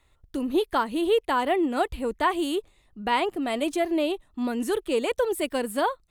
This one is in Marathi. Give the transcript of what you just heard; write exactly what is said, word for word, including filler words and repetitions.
तुम्ही काहीही तारण न ठेवताही बँक मॅनेजरने मंजूर केले तुमचे कर्ज?